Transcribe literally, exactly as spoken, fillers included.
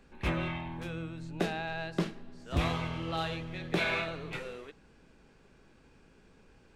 Cuckoo's nest, some like a girl.